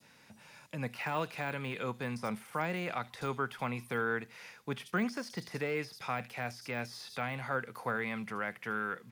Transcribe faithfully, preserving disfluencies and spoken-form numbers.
And the Cal Academy opens on Friday, October twenty-third, which brings us to today's podcast guest, Steinhardt Aquarium Director